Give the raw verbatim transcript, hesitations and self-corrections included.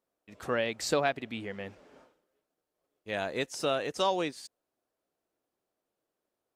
Craig, so happy to be here, man. Yeah, it's uh, it's always